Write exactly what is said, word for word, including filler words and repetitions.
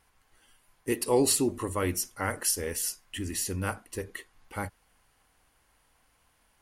It also provides access to the synaptic packet.